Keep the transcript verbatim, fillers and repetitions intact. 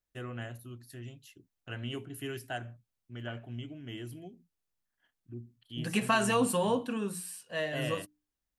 ser honesto do que ser gentil. Para mim, eu prefiro estar melhor comigo mesmo do que Do que fazer os sendo. outros, é, os outros É,